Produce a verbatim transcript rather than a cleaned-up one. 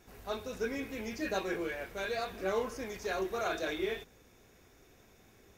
हम तो जमीन के नीचे दबे हुए हैं, पहले आप ग्राउंड से नीचे ऊपर आ जाइए।